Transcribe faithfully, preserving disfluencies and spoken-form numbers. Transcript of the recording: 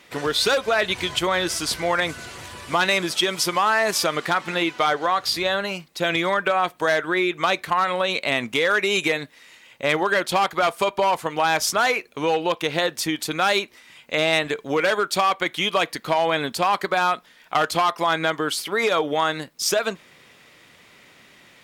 And we're so glad you could join us this morning. My name is Jim Zamias. I'm accompanied by Rock Sione, Tony Orndorff, Brad Reed, Mike Connolly, and Garrett Egan. And we're going to talk about football from last night, a little look ahead to tonight, and whatever topic you'd like to call in and talk about. Our talk line number is three oh one, seven